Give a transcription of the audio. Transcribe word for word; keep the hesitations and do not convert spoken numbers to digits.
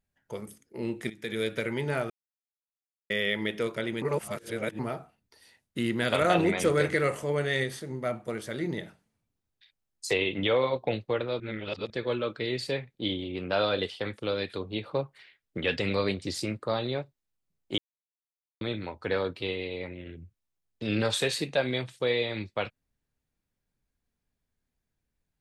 con un criterio determinado, eh, me tengo que alimentar y me agrada mucho ver Totalmente. que los jóvenes van por esa línea. Sí, yo concuerdo totalmente con lo que dices y dado el ejemplo de tus hijos, yo tengo veinticinco años y lo mismo, creo que mm, no sé si también fue en parte